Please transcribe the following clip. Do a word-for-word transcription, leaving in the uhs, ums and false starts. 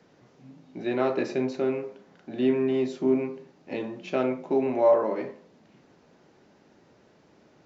Zena Tessensohn Lim Nee Soon and Chan Kum Wah Roy